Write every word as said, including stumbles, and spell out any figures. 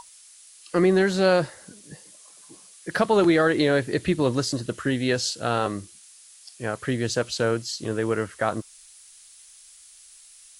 I mean, there's a, a couple that we already, you know, if, if people have listened to the previous, um, you know, previous episodes, you know, they would have gotten